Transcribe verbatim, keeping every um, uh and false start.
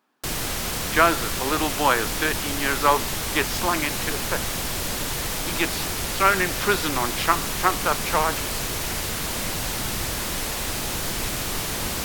Joseph, a little boy of thirteen years old, gets slung into a pit. He gets thrown in prison on trumped up charges.